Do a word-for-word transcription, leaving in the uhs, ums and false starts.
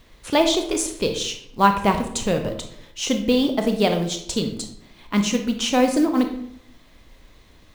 Flesh of this fish, like that of turbot, should be of a yellowish tint, and should be chosen on a